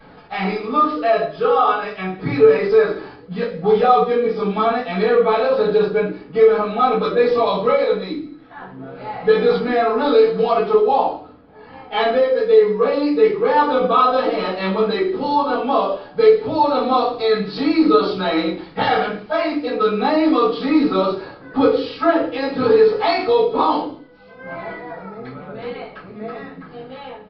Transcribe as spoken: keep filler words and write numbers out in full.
And he looks at John and Peter and he says, will y'all give me some money? And everybody else had just been giving him money, but they saw a greater need. That this man really wanted to walk. And they, they raised, they grabbed him by the hand, and when they pulled him up, they pulled him up in Jesus' name, having faith in the name of Jesus, put strength into his ankle bone. Amen. Amen. Amen.